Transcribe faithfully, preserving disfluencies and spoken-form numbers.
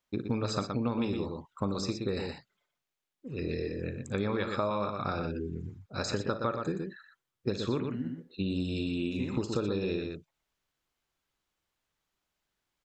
unos, un amigo, conocí que eh, habíamos viajado al, a cierta parte del sur Ujú. y Sí, justo justo le, le